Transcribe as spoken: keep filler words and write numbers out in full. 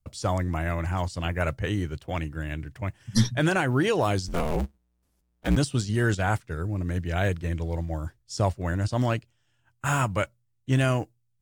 up selling my own house and I got to pay you the twenty grand or twenty. And then I realized though, and this was years after when maybe I had gained a little more self-awareness. I'm like, ah, but you know,